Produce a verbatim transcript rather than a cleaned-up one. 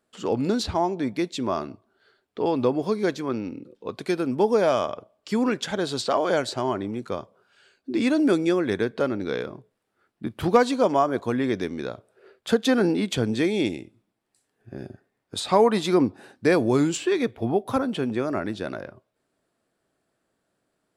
없는 상황도 있겠지만 또 너무 허기가 지면 어떻게든 먹어야 기운을 차려서 싸워야 할 상황 아닙니까? 근데 이런 명령을 내렸다는 거예요. 두 가지가 마음에 걸리게 됩니다. 첫째는 이 전쟁이 사울이 지금 내 원수에게 보복하는 전쟁은 아니잖아요.